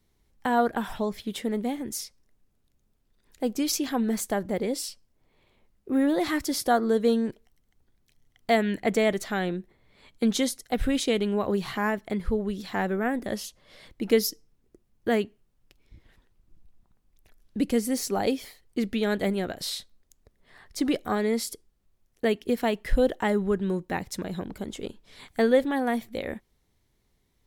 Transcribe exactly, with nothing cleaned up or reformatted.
out our whole future in advance. Like, do you see how messed up that is? We really have to start living um, a day at a time and just appreciating what we have and who we have around us. Because, like, because this life is beyond any of us. To be honest, like, if I could, I would move back to my home country and live my life there.